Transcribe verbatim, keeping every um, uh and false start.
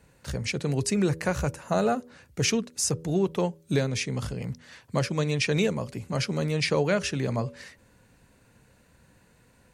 אתכם, שאתם רוצים לקחת הלאה, פשוט ספרו אותו לאנשים אחרים. משהו מעניין שאני אמרתי, משהו מעניין שהאורח שלי אמר.